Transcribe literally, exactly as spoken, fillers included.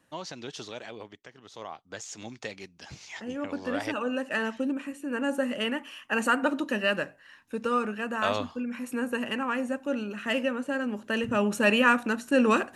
هو سندوتش صغير قوي، هو بيتاكل بسرعه بس ممتع جدا ايوه، يعني كنت هو لسه واحد. هقول لك، انا كل ما احس ان انا زهقانه، انا ساعات باخده كغدا، فطار غدا عشاء، اه. كل ما احس ان انا زهقانه وعايزه اكل حاجه مثلا مختلفه وسريعه في نفس الوقت،